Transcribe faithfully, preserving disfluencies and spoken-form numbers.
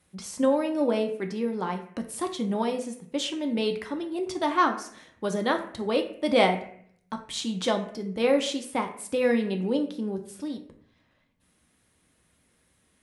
snoring away for dear life, but such a noise as the fisherman made coming into the house was enough to wake the dead. Up she jumped, and there she sat staring and winking with sleep.